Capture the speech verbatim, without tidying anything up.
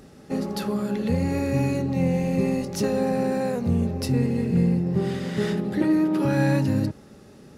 Étoilé une éternité, plus près de